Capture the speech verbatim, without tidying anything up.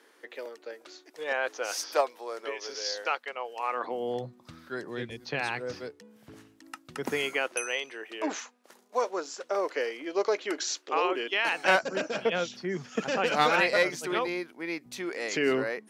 You're killing things. Yeah, it's a stumbling over there. Stuck in a water hole. Great way to describe it. Good thing you got the ranger here. Oof. What was? Okay, you look like you exploded. Oh yeah, that freaked me out too. How many eggs do we need? We need two eggs, two. right?